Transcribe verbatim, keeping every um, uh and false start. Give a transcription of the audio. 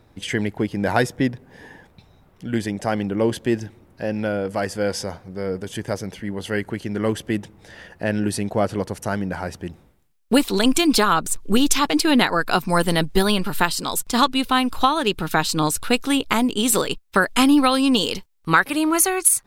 extremely quick in the high speed, losing time in the low speed, and uh, vice versa. The, the two thousand three was very quick in the low speed and losing quite a lot of time in the high speed. With LinkedIn Jobs, we tap into a network of more than a billion professionals to help you find quality professionals quickly and easily for any role you need. Marketing wizards?